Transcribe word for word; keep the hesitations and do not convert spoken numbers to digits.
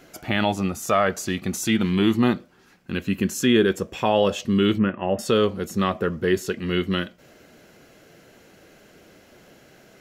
panels in the side so you can see the movement. And if you can see it, it's a polished movement also. It's not their basic movement.